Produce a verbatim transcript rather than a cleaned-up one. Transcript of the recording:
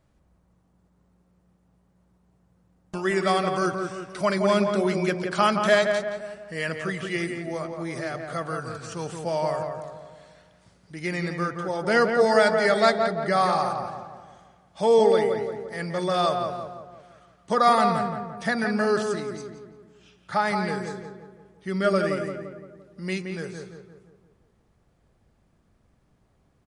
Read it on to verse twenty-one so we can get the context and appreciate what we have covered so far. Beginning in verse twelve. Therefore, as the elect of God, holy and beloved, put on tender mercies, kindness, humility, meekness,